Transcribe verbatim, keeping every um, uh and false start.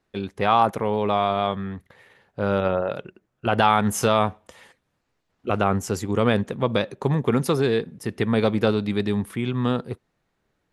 il teatro, la, mh, eh, la danza. La danza sicuramente. Vabbè, comunque non so se, se ti è mai capitato di vedere un film.